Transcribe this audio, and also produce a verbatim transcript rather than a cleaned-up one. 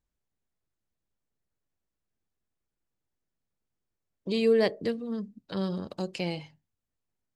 Đi du lịch đúng không? Ờ, ok.